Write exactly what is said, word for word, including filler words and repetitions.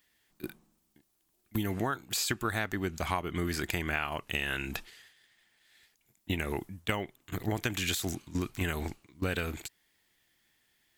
you know, weren't super happy with the Hobbit movies that came out, and, you know, don't want them to just, you know, let a